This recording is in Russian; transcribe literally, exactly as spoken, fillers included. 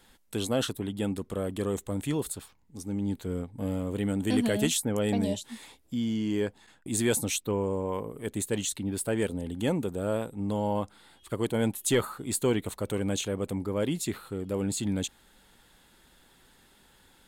Ты же знаешь эту легенду про героев-панфиловцев, знаменитую э, времен Великой угу, Отечественной войны. Конечно. И известно, что это исторически недостоверная легенда, да, но в какой-то момент тех историков, которые начали об этом говорить, их довольно сильно начали